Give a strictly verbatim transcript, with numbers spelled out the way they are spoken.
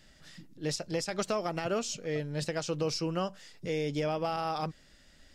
Les, les ha costado ganaros, en este caso dos uno. Eh, llevaba